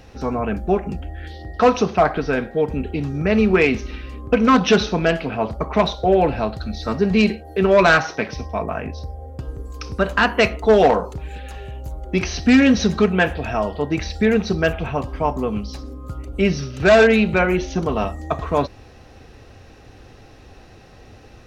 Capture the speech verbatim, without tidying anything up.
are not important. Cultural factors are important in many ways, but not just for mental health, across all health concerns, indeed in all aspects of our lives. But at their core, the experience of good mental health or the experience of mental health problems is very, very similar across